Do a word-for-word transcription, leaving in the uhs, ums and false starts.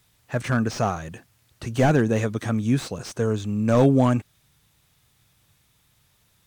have turned aside. Together they have become useless. There is no one